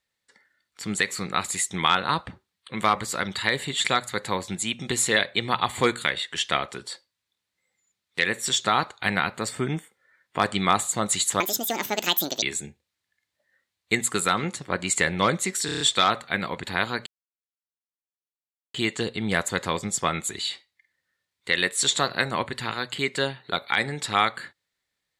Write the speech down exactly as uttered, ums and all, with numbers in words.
zum sechsundachtzigsten Mal ab und war bis zu einem Teilfehlschlag zweitausendsieben bisher immer erfolgreich gestartet. Der letzte Start einer Atlas fünf war die Mars zwanzig zwanzig Mission auf Folge dreizehn gewesen. Insgesamt war dies der neunzigste Start einer Orbitalrakete im Jahr zweitausendzwanzig. Der letzte Start einer Orbitalrakete lag einen Tag